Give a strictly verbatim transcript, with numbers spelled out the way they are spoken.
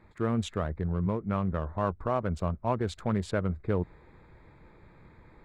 Drone strike in remote Nangarhar province on August twenty-seventh killed